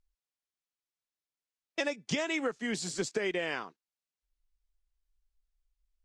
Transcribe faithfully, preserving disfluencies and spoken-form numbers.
And again, he refuses to stay down.